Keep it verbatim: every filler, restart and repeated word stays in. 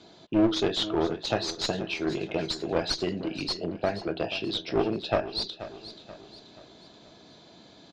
He also scored a Test century against the West Indies in Bangladesh's drawn Test.